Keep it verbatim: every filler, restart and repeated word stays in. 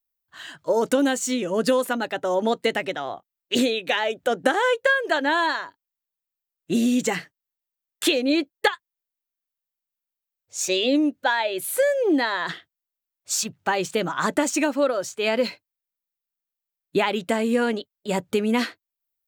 おとなしいお嬢様かと思ってたけど、意外と大胆だな。いいじゃん、気に入った。心配すんな。失敗してもあたしがフォローしてやる。やりたいようにやってみな。